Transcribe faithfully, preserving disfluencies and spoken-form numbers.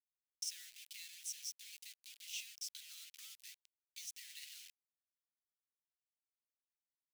Sarah Buchanan says three fifty to shoot's a non-profit is there to help.